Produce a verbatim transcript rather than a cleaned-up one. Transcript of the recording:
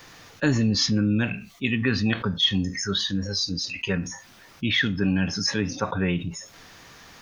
ad nesnemmer irgazen iqeddcen deg tussna tasenselkamt icudden ar tutlayt taqbaylit.